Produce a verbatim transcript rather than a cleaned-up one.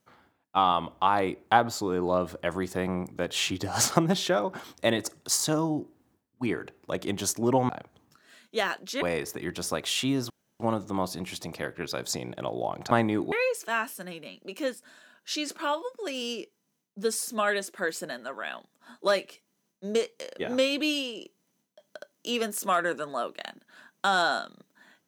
Um, I absolutely love everything that she does on this show, and it's so weird, like in just little yeah, Jim- ways that you're just like, she is one of the most interesting characters I've seen in a long time. I knew Mary's fascinating because she's probably the smartest person in the room, like mi- yeah. maybe even smarter than Logan. Um,